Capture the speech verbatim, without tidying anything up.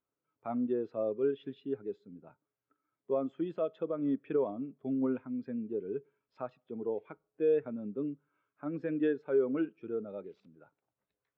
방제 사업을 실시하겠습니다. 또한 수의사 처방이 필요한 동물 항생제를 사십 종으로 확대하는 등 항생제 사용을 줄여나가겠습니다.